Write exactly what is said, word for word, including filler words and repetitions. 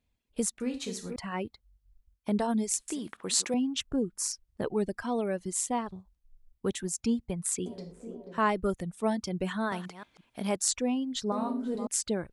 His breeches were tight, and on his feet were strange boots that were the color of his saddle, which was deep in seat, high both in front and behind, and had strange long hooded stirrups.